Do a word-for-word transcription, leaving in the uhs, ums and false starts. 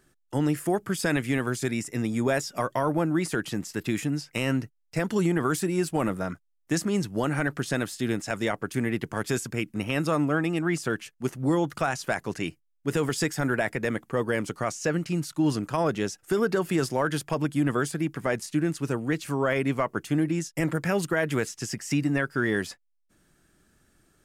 Only four percent of universities in the U S are R one research institutions, and Temple University is one of them. This means one hundred percent of students have the opportunity to participate in hands-on learning and research with world-class faculty. With over six hundred academic programs across seventeen schools and colleges, Philadelphia's largest public university provides students with a rich variety of opportunities and propels graduates to succeed in their careers.